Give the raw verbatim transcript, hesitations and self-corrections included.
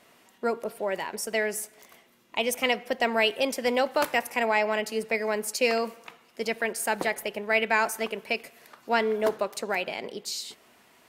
wrote before them. So there's, I just kind of put them right into the notebook. That's kind of why I wanted to use bigger ones too. The different subjects they can write about, so they can pick one notebook to write in each